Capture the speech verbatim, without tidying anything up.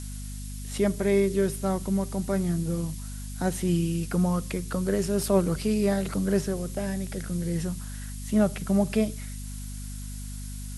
Siempre yo he estado como acompañando, así como que el congreso de zoología, el congreso de botánica, el congreso, sino que como que